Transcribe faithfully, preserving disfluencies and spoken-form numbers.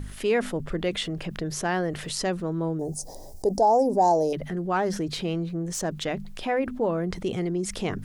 fearful prediction kept him silent for several moments, but Dolly rallied and, wisely changing the subject, carried war into the enemy's camp